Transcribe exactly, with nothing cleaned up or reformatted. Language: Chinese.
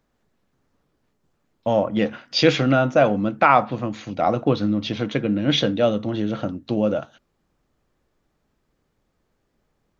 哦，也其实呢，在我们大部分复杂的过程中，其实这个能省掉的东西是很多的。